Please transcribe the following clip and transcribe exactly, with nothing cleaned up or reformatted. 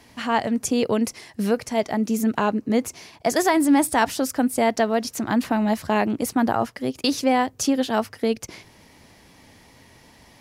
H M T und wirkt halt an diesem Abend mit. Es ist ein Semesterabschlusskonzert, da wollte ich zum Anfang mal fragen, ist man da aufgeregt? Ich wäre tierisch aufgeregt.